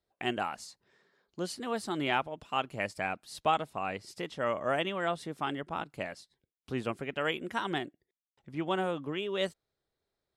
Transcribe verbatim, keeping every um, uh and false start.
and us. Listen to us on the Apple Podcast app, Spotify, Stitcher, or anywhere else you find your podcast. Please don't forget to rate and comment. If you want to agree with